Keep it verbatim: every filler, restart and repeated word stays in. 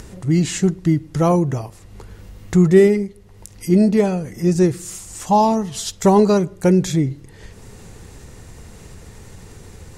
we should be proud of. Today, India is a far stronger country